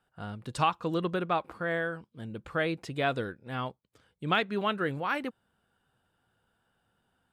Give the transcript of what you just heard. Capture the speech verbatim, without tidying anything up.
um, to talk a little bit about prayer and to pray together. Now, you might be wondering, why do